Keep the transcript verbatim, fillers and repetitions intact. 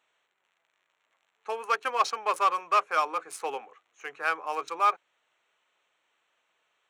Tovuzdakı maşın bazarında fəallıq hiss olunmur. Çünki həm alıcılar,